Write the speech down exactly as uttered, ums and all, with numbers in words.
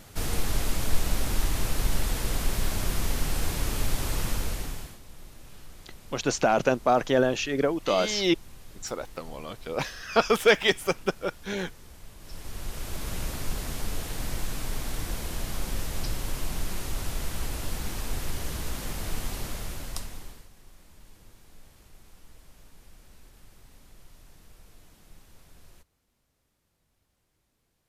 Most a Start and Park jelenségre utalsz? Így szerettem volna, hogyha az egészet...